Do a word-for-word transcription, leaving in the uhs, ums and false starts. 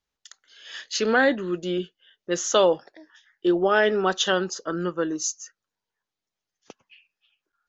She married Woody Nassau, a wine merchant and novelist.